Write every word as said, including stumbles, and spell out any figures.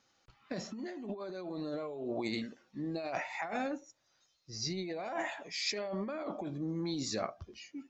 A-ten-an warraw n Rawil: Naḥat, Ziraḥ, Cama akked Miza.